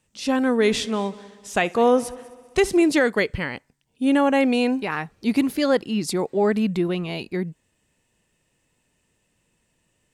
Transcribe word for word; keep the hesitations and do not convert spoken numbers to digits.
generational cycles, this means you're a great parent. You know what I mean? Yeah. You can feel at ease. You're already doing it. You're